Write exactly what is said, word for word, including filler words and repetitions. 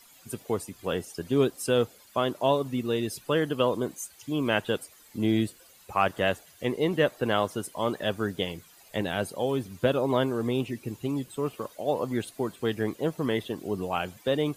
it's of course the place to do it. So find all of the latest player developments, team matchups, news, podcasts, and in-depth analysis on every game. And as always, BetOnline remains your continued source for all of your sports wagering information with live betting,